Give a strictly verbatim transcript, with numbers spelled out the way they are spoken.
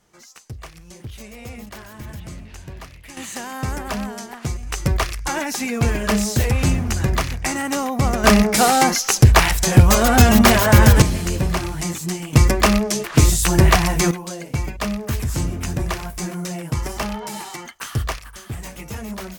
You can't hide, 'cause I, I see we're the same, and I know what it costs after one night. I don't even know his name, you just wanna have your way. I can see you coming off the rails, and I can tell you one